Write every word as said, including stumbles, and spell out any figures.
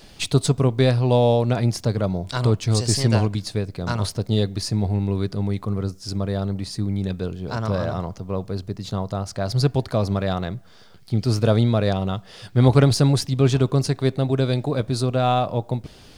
Či to, co proběhlo na Instagramu, ano, to, čeho ty jsi tak. mohl být svědkem. Ano. Ostatně, jak by si mohl mluvit o mojí konverzaci s Mariánem, když jsi u ní nebyl. Že? Ano, to, je, ano. Ano, to byla úplně zbytečná otázka. Já jsem se potkal s Mariánem, tímto zdravím Mariána. Mimochodem jsem mu slíbil, že do konce května bude venku epizoda o komp-